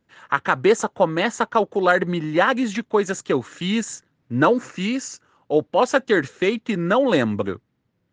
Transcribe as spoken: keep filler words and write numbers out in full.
A cabeça começa a calcular milhares de coisas que eu fiz, não fiz, ou possa ter feito e não lembro.